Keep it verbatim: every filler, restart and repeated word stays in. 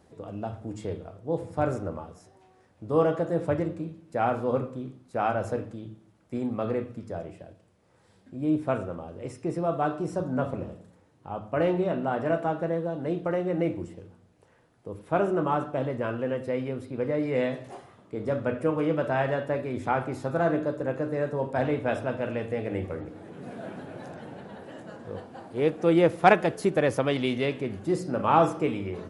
तो अल्लाह पूछेगा वो फ़र्ज़ नमाज, दो रकतें फ़जर की, चार ज़ोहर की, चार असर की, तीन मगरिब की, चार इशा की, यही फ़र्ज़ नमाज है। इसके सिवा बाकी सब नफल हैं। आप पढ़ेंगे अल्लाह अजर अता करेगा, नहीं पढ़ेंगे नहीं पूछेगा। तो फ़र्ज़ नमाज पहले जान लेना चाहिए। उसकी वजह यह है कि जब बच्चों को ये बताया जाता है कि इशा की सत्रह रकत रकतें हैं तो वो पहले ही फैसला कर लेते हैं कि नहीं पढ़नी। तो एक तो ये फ़र्क अच्छी तरह समझ लीजिए कि जिस नमाज के लिए